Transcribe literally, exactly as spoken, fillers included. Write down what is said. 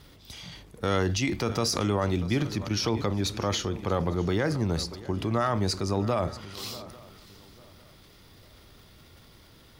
Джи'та тас'алю аниль бир, ты пришел ко мне спрашивать про богобоязненность? Культу наам, я сказал да.